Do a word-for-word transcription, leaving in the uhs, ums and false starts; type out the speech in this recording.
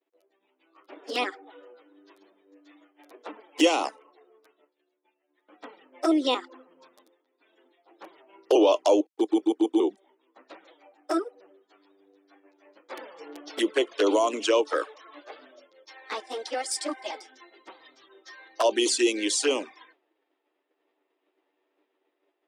Yeah. Yeah. Oh yeah. Oh uh, oh ooh, ooh, ooh, ooh, ooh. Ooh? You picked the wrong Joker. I think you're stupid. I'll be seeing you soon.